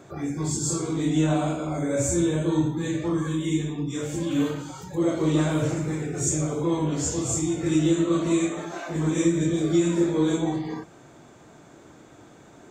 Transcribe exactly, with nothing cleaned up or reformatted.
Entonces solo quería agradecerle a todos ustedes por venir en un día frío, por apoyar a la gente que está haciendo cómics, por seguir creyendo que de manera independiente podemos